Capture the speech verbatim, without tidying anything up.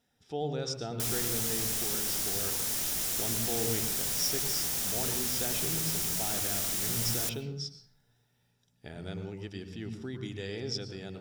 Full list on the radio page for us for one full week. That's six morning sessions and five afternoon sessions. And then we'll give you a few freebie days at the end of